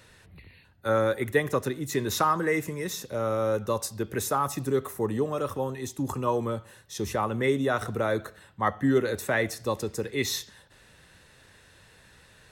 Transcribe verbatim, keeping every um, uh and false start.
Uh, ik denk dat er iets in de samenleving is, uh, dat de prestatiedruk voor de jongeren gewoon is toegenomen, sociale media gebruik, maar puur het feit dat het er is.